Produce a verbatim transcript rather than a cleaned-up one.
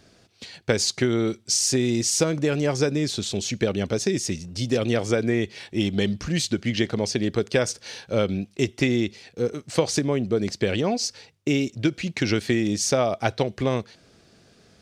Parce que ces cinq dernières années se sont super bien passées, ces dix dernières années, et même plus depuis que j'ai commencé les podcasts, euh, étaient euh, forcément une bonne expérience. Et depuis que je fais ça à temps plein,